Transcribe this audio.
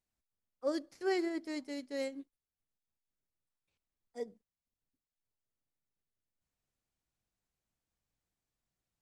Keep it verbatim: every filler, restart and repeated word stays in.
哦，对对对对对，呃，